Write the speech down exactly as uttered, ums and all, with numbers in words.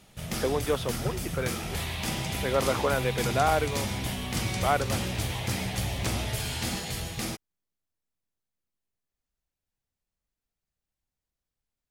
según yo, son muy diferentes. Recuerdo a Jonas de pelo largo, barba.